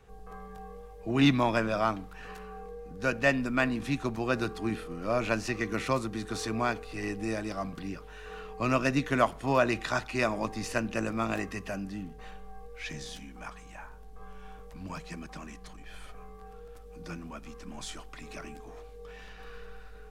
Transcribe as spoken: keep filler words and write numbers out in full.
Oui, mon révérend. De dindes magnifiques bourrées de truffes. Oh, j'en sais quelque chose puisque c'est moi qui ai aidé à les remplir. On aurait dit que leur peau allait craquer en rôtissant tellement elle était tendue. Jésus, Maria, moi qui aime tant les truffes, donne-moi vite mon surplis, Garrigou.